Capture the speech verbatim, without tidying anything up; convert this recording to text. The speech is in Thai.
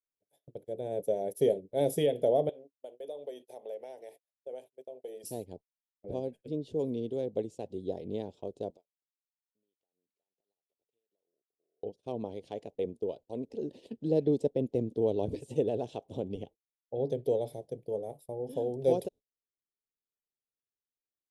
มันก็น่าจะเสี่ยงอ่าเสี่ยงแต่ว่ามันมันไม่ต้องไปทำอะไรมากไงใช่ไหมไม่ต้องไปใช่ครับอะไรเพราะยิ่งช่วงนี้ด้วยบริษัทใหญ่ๆเนี่ยเขาจะแบบโอ้เข้ามาคล้ายๆกับเต็มตัวตอนนี้ก็และดูจะเป็นเต็มตัวร้อยเปอร์เซ็นต์แล้วล่ะครับตอนเนี้ยโอ้เต็มตัวแล้วครับเต็มตัวแล้วเขาเขาเงินเพราะว่า